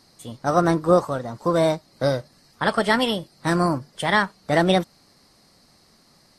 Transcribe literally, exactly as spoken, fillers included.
چی؟ آقا من گوه خوردم. خوبه؟ اه. حالا کجا میری؟ هموم. چرا؟ دارم میرم